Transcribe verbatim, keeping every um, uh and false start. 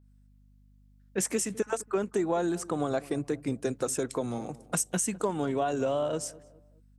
Es que si te das cuenta, igual es como la gente que intenta hacer como, as- así como igual los